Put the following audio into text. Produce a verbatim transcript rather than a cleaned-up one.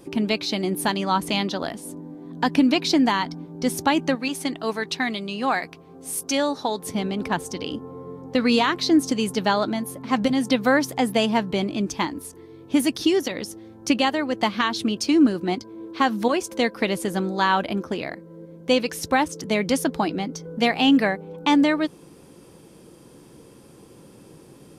conviction in sunny Los Angeles. A conviction that, despite the recent overturn in New York, still holds him in custody. The reactions to these developments have been as diverse as they have been intense. His accusers, together with the Hash Me Too movement, have voiced their criticism loud and clear. They've expressed their disappointment, their anger, and their